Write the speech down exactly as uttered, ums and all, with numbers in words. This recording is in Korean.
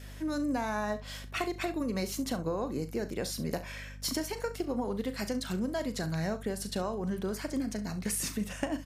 젊은 날 팔이팔공님의 신청곡 예 띄워드렸습니다. 진짜 생각해보면 오늘이 가장 젊은 날이잖아요. 그래서 저 오늘도 사진 한 장 남겼습니다.